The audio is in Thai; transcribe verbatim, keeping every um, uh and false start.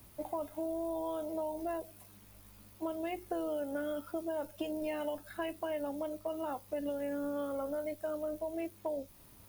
ขอโทษน้องแบบมันไม่ตื่นนะคือแบบกินยาลดไข้ไปแล้วมันก็หลับไปเลยอะแล้วนาฬิกามันก็ไม่ปลุก